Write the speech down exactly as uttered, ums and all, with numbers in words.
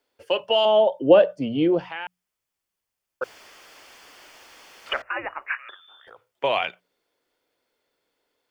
football. What do you have? But